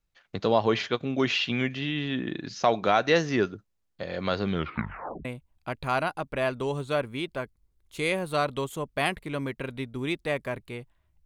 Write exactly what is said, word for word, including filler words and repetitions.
Então o arroz fica com gostinho de salgado e azedo. É mais ou menos. ਨੇ ਅਠਾਰਾਂ ਅਪ੍ਰੈਲ ਦੋ ਹਜ਼ਾਰ ਵੀਹ ਤੱਕ ਛੇ ਹਜ਼ਾਰ ਦੋ ਸੌ ਪੈਂਹਠ ਕਿਲੋਮੀਟਰ ਦੀ ਦੂਰੀ ਤੈਅ ਕਰਕੇ